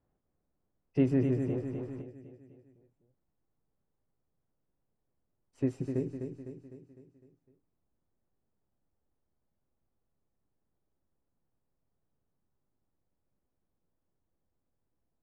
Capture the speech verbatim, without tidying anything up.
Sí, sí, sí, sí. Sí, sí, sí.